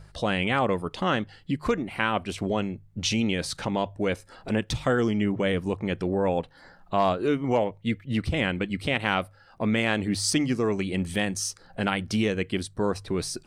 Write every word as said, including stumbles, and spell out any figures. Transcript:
playing out over time, you couldn't have just one genius come up with an entirely new way of looking at the world. Uh, well, you you can, but you can't have a man who singularly invents an idea that gives birth to a,